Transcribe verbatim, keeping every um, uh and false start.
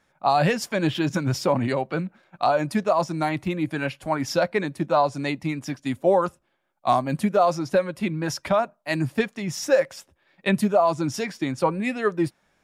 Uh, his finishes in the Sony Open. Uh, in two thousand nineteen, he finished twenty-second. In two thousand eighteen, sixty-fourth. Um, in two thousand seventeen, missed cut, and fifty-sixth in two thousand sixteen. So neither of these